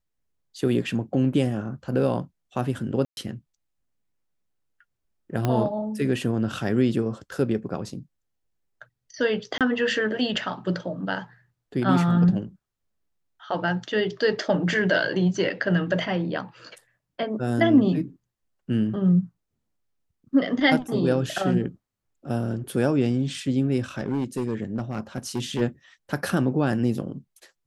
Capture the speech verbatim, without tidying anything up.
修一个什么宫殿啊，他都要花费很多钱。然后这个时候呢，海瑞就特别不高兴。所以他们就是立场不同吧？对，立场不同。嗯、好吧，就对统治的理解可能不太一样。哎，那你，嗯嗯，那那你主要是，嗯、呃，主要原因是因为海瑞这个人的话，他其实他看不惯那种